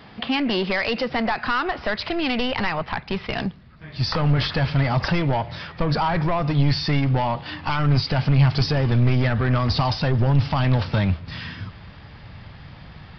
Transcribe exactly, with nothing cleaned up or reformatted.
Can be here, H S N dot com, search community, and I will talk to you soon. Thank you so much, Stephanie. I'll tell you what, folks, I'd rather you see what Aaron and Stephanie have to say than me yabbering on, so I'll say one final thing.